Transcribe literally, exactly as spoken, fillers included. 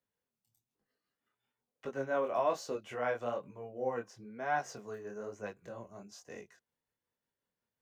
But then that would also drive up rewards massively to those that don't unstake.